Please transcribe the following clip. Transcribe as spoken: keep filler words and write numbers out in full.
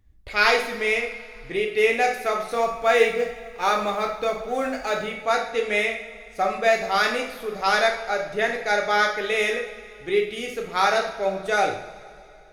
अट्ठाईसमे ब्रिटेनक सबसँ पैघ आ महत्वपूर्ण अधिपत्यमे संवैधानिक सुधारक अध्ययन करबाक लेल ब्रिटिश भारत पहुँचल।